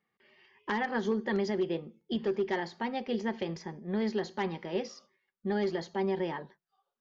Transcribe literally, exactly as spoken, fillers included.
Ara resulta més evident, i tot i que l'Espanya que ells defensen no és l'Espanya que és, no és l'Espanya real.